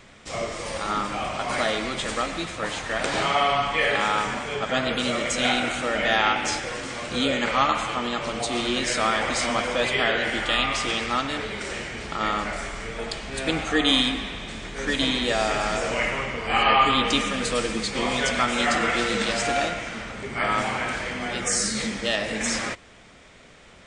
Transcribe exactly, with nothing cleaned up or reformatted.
Um, I play wheelchair rugby for Australia. Um, I've only been in the team for about a year and a half, coming up on two years, so this is my first Paralympic Games here in London. Um, it's been pretty, pretty, uh, a pretty different sort of experience coming into the village yesterday. Um, it's, yeah, it's